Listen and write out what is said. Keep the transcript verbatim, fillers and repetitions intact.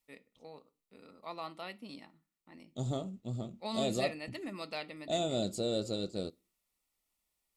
e, o e, alandaydın ya. Hani Aha, aha. onun Evet, üzerine zaten. değil mi modelleme dediğin? Evet, evet, evet, evet.